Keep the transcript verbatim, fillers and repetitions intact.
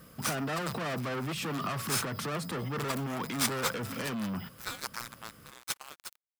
Mtandao kwa Biovision Africa Trust of Buramu Ingo F M.